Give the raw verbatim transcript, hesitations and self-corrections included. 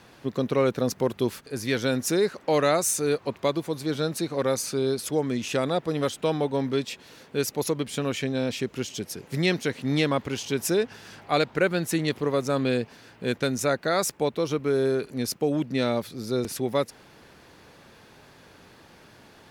kontrolę transportów zwierzęcych oraz odpadów odzwierzęcych oraz słomy i siana, ponieważ to mogą być sposoby przenoszenia się pryszczycy. W Niemczech nie ma pryszczycy, ale prewencyjnie wprowadzamy ten zakaz po to, żeby z południa, ze Słowacji